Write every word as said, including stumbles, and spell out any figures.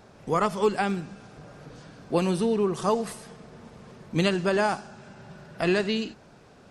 ورفع الأمن ونزول الخوف من البلاء الذي